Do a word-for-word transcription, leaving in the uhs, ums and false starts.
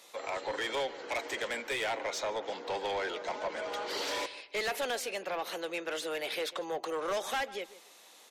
Ha corrido prácticamente y ha arrasado con todo el campamento. En la zona siguen trabajando miembros de O N Ges como Cruz Roja.